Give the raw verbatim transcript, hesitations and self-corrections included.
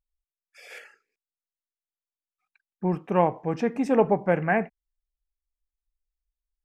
Purtroppo c'è chi se lo può permettere.